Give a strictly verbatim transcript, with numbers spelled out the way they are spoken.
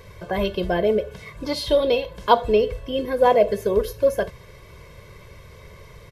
पता है के बारे में, जिस शो ने अपने तीन हज़ार एपिसोड्स तो